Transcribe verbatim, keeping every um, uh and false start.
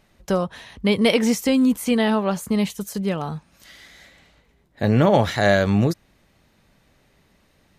To ne- neexistuje nic jiného vlastně, než to, co dělá. No, mu...